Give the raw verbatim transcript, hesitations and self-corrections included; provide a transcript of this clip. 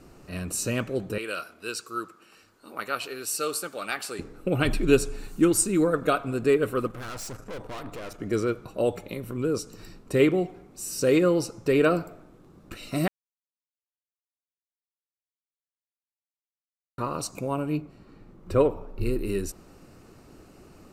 and sample data. This group, oh my gosh, it is so simple. And actually, when I do this, you'll see where I've gotten the data for the past several podcasts because it all came from this table, sales data, cost, quantity, total. It is